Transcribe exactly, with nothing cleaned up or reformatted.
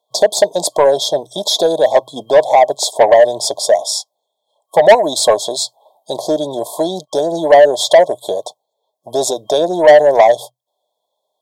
tips and inspiration each day to help you build habits for writing success. For more resources, including your free Daily Writer Starter Kit, visit daily writer life